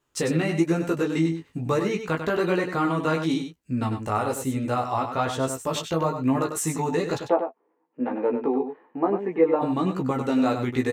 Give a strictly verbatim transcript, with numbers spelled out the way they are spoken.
ಚೆನ್ನೈ ದಿಗಂತದಲ್ಲಿ ಬರೀ ಕಟ್ಟಡಗಳೇ ಕಾಣೋದಾಗಿ ನಮ್ ತಾರಸಿಯಿಂದ ಆಕಾಶ ಸ್ಪಷ್ಟವಾಗ್ ನೋಡಕ್ ಸಿಗೋದೇ ಕಷ್ಟ. ನಂಗಂತೂ ಮನ್ಸಿಗೆಲ್ಲ ಮಂಕ್ ಬಡ್ದಂಗ್ ಆಗ್ಬಿಟಿದೆ.